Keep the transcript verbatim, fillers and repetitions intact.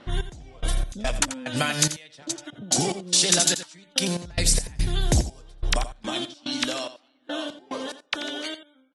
Yeah, bad man nature. Good. She love the street king lifestyle. Good. Bad man she love.